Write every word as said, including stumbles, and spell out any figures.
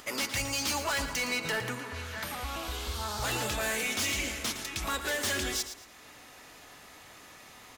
Anything you want in it I do. One of my G, my presence.